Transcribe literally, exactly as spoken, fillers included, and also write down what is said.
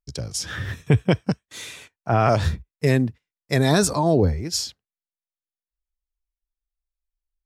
It does. uh, and, and as always,